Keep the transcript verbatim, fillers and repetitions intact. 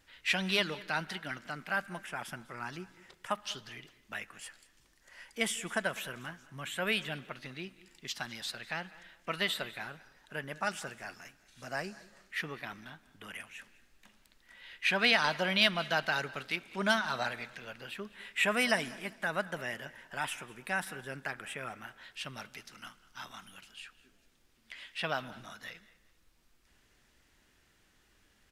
सङ्घीय लोकतान्त्रिक गणतन्त्रात्मक शासन प्रणाली थप सुदृढ भएको छ। यस सुखद अवसरमा म सबै जनप्रतिनिधि, स्थानीय सरकार, प्रदेश सरकार र नेपाल सरकारलाई बधाई, शुभकामना दोहोऱ्याउँछु। सबै आदरणीय मतदाताहरूप्रति पुनः आभार व्यक्त गर्दछु। सबैलाई एकताबद्ध भएर राष्ट्रको विकास र जनताको सेवामा समर्पित हुन आह्वान गर्दछु। सभामुख महोदय,